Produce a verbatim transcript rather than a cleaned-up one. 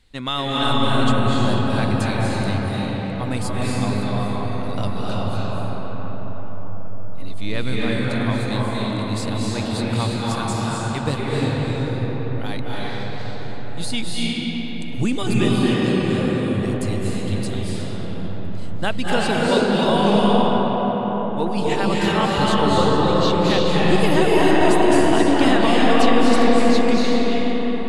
In my own knowledge, I can tell you everything. I'll make some music off of love, love. And if you ever invite me to coffee and you say, I'm gonna make you some coffee this house, you better go. Right? You see, we must be that tend to keep time. Not because of what we are, what we have accomplished, or what things you have. You can have all those things in life. You can have all the materialistic things you can do.